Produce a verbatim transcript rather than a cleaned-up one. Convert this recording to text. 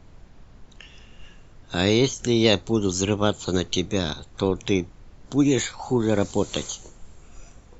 А если я буду взрываться на тебя, то ты будешь хуже работать?